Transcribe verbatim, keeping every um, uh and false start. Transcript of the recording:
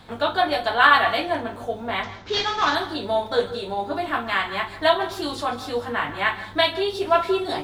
มันก็กระเรียงกระลาดอะได้เงินมันคุ้มไหมพี่ต้องนอนตั้งกี่โมงตื่นกี่โมงเพื่อไปทำงานเนี้ยแล้วมันคิวชนคิวขนาดเนี้ยแม็กกี้คิดว่าพี่เหนื่อย